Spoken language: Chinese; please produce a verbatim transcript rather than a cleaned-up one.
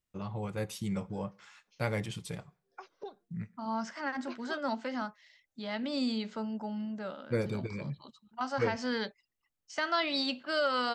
然后我再替你的活，大概就是这样。嗯，哦，看来就不是那种非常严密分工的这种对对对对合作，主要是还对是相当于一个